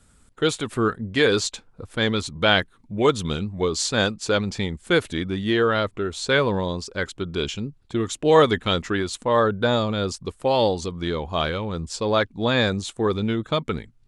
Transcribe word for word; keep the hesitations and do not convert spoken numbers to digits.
Christopher Gist, a famous backwoodsman, was sent seventeen fifty, the year after Céloron's expedition, to explore the country as far down as the falls of the Ohio and select lands for the new company.